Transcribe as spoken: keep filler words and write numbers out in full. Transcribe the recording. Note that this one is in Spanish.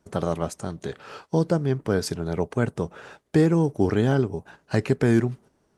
tardar bastante. O también puedes ir a un aeropuerto. Pero ocurre algo, hay que pedir un